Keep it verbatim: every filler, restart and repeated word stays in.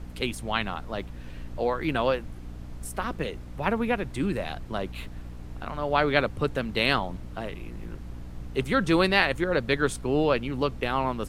case, why not? Like, or, you know, it, stop it. Why do we got to do that? Like, I don't know why we got to put them down. I, if you're doing that, if you're at a bigger school and you look down on the